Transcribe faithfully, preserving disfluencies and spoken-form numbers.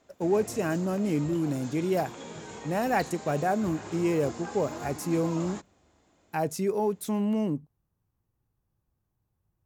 owó tí à ń ná ní ìlú Nàìjíríà, náírà ti pàdánù iye rẹ̀ púpọ̀ àti ohun àti ó tún mú